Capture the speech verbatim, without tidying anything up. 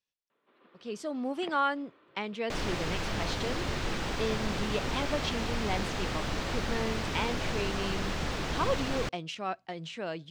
Okay, so moving on, Andrea, to the next question. In the ever-changing landscape of recruitment and training, how do you ensure ensure